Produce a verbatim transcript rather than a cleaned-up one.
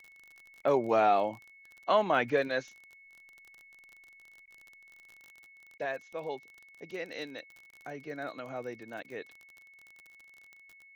Oh, wow. Oh my goodness. That's the whole th again, and again, I don't know how they did not get